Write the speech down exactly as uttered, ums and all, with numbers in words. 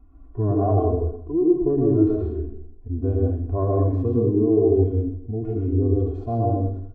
For an hour, the little party rested, and then Tarzan suddenly rose and, motioning the others to silence,